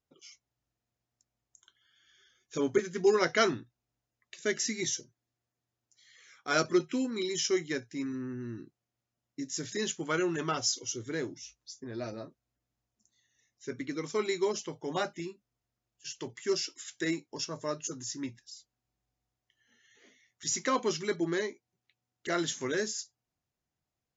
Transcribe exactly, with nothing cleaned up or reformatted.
Θα μου πείτε τι μπορούν να κάνουν και θα εξηγήσω. Αλλά προτού μιλήσω για, την... για τις ευθύνες που βαραίνουν εμάς ως Εβραίους στην Ελλάδα, θα επικεντρωθώ λίγο στο κομμάτι στο ποιος φταίει όσον αφορά τους αντισημίτες. Φυσικά, όπως βλέπουμε και άλλες φορές,